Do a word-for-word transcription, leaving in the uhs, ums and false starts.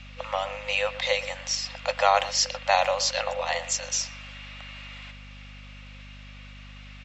Among neo-pagans, a goddess of battles and alliances.